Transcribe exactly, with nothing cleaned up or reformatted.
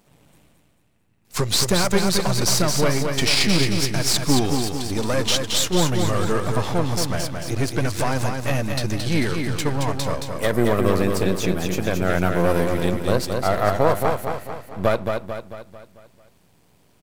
From stabbings on the subway to shootings at schools to the alleged swarming murder of a homeless man, it has been a violent end to the year in Toronto. Every one of those incidents you mentioned, and there are a number of others you didn't list, are, are horrifying. But, but, but, but, but, but